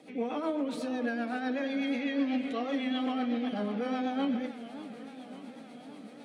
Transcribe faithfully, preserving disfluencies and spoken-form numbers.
وأرسل عليهم طيرا أبابيل